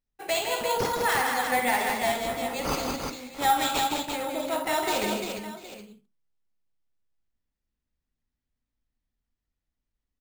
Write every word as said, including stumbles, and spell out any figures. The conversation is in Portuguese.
Bem emocionado, na verdade, né? Porque assim, realmente cumpriu com o papel dele.